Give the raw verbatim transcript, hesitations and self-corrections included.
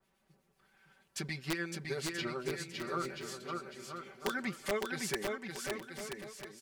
To begin, to begin this journey, this journey, we're going to be focusing. We're going to be focusing.